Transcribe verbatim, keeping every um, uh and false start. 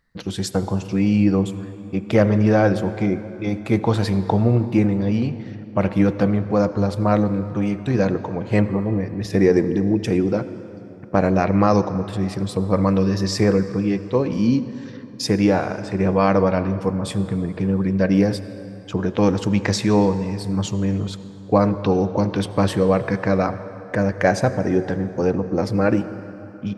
centros están construidos, eh, qué amenidades o qué, qué, qué cosas en común tienen ahí para que yo también pueda plasmarlo en el proyecto y darlo como ejemplo, ¿no? Me, me sería de, de mucha ayuda para el armado, como te estoy diciendo, estamos armando desde cero el proyecto y sería, sería bárbara la información que me, que me brindarías, sobre todo las ubicaciones, más o menos cuánto, cuánto espacio abarca cada, cada casa para yo también poderlo plasmar y, y